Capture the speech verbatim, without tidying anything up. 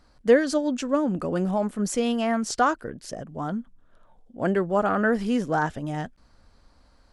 "There's old Jerome going home from seeing Ann Stockard," said one. "Wonder what on earth he's laughing at."